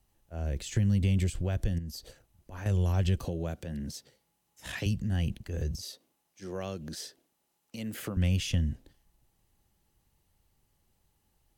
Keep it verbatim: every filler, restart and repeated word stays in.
uh, extremely dangerous weapons, biological weapons, titanite goods, drugs, information.